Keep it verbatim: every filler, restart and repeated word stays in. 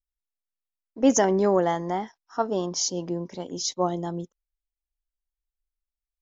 Bizony jó lenne, ha vénségünkre is volna mit.